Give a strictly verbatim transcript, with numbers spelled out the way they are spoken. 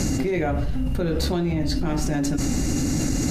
Here you go. Put a twenty inch Constantin.